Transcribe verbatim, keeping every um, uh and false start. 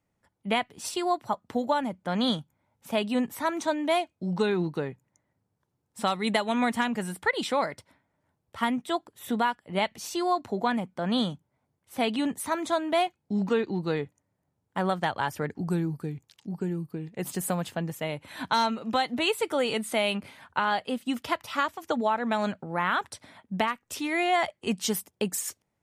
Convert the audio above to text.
랩 쉬워 보관했더니 세균 삼천 배 우글우글. So I'll read that one more time because it's pretty short. 반쪽 수박 랩 쉬워 보관했더니 세균 삼천 배 우글우글. I love that last word, 우글우글. 우글우글. It's just so much fun to say. Um, but basically it's saying uh, if you've kept half of the watermelon wrapped, bacteria, it just explodes.